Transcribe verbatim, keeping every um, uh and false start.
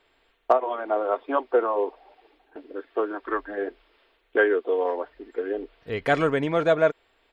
algo de navegación, pero esto yo creo que, que ha ido todo bastante bien. Eh, Carlos, venimos de hablar